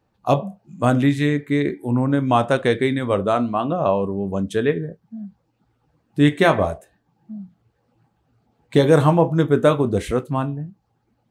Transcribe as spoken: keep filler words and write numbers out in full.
अब मान लीजिए कि उन्होंने माता कैकेयी ने वरदान मांगा और वो वन चले गए, तो ये क्या बात है कि अगर हम अपने पिता को दशरथ मान लें